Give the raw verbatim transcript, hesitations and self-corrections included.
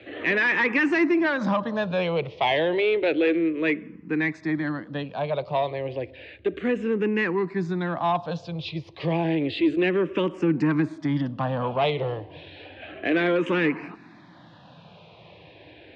And I, I guess I think I was hoping that they would fire me, but then, like, the next day, they were, they, I got a call, and they was like, the president of the network is in her office, and she's crying. She's never felt so devastated by a writer. And I was like...